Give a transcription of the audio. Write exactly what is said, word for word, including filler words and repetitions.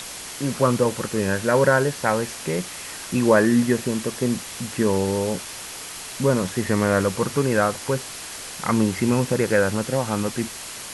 En cuanto a oportunidades laborales, sabes que igual yo siento que yo, bueno, si se me da la oportunidad, pues a mí sí me gustaría quedarme trabajando